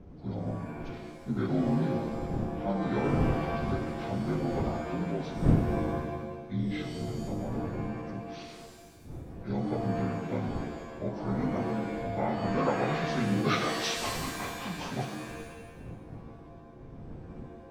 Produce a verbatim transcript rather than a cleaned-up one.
근데 의원이 하루 열흘 담배 먹거나 나쁜 모습을 인식을 한다고 배우가분들 일단 어 그러면 마음 건드라고 하실 수 있는데